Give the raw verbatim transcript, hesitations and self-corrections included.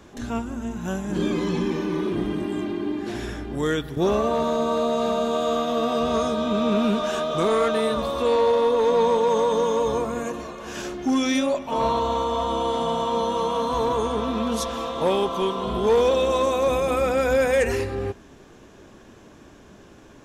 Time with one burning thought, will your arms open wide?